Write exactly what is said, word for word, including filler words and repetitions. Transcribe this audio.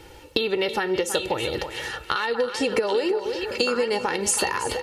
even if I'm disappointed. I will keep going even if I'm sad.